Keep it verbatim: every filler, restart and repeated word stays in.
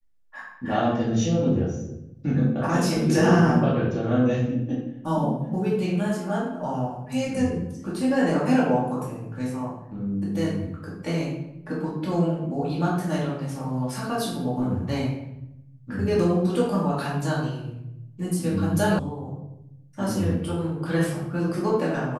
나한테는 쉬운 문제였어. 아, 진짜. 막 결정하네. 어, 고민되긴 하지만, 어, 회는, 그 최근에 내가 회를 먹었거든. 그래서 그때, 음, 그때 그 보통 뭐 이마트나 이런 데서 사가지고 음, 먹었는데, 그게 음, 너무 부족한 거야, 간장이. 근데 집에 간장이 음, 없어. 사실 음. 조금 그랬어. 그래서 그것 때문에 안